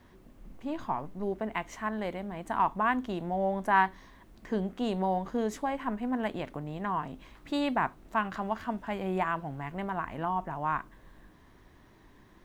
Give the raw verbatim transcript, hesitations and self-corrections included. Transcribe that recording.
พี่ขอดูเป็นแอคชั่นเลยได้ไหมจะออกบ้านกี่โมงจะถึงกี่โมงคือช่วยทำให้มันละเอียดกว่านี้หน่อยพี่แบบฟังคำว่าคำพยายามของแม็กเนี่ยมาหลายรอบแล้วอะ